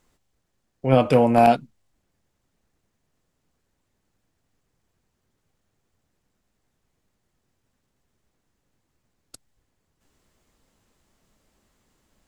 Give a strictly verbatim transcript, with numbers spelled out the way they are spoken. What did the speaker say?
without doing that.